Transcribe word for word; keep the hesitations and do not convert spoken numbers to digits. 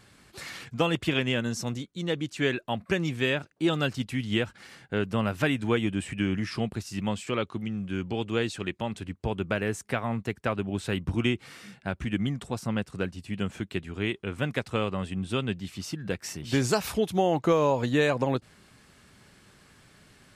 Dans les Pyrénées, un incendie inhabituel en plein hiver et en altitude hier dans la vallée d'Ouaille au-dessus de Luchon, précisément sur la commune de Bourdouaille, sur les pentes du port de Balès. quarante hectares de broussailles brûlées à plus de mille trois cents mètres d'altitude. Un feu qui a duré vingt-quatre heures dans une zone difficile d'accès. Des affrontements encore hier dans le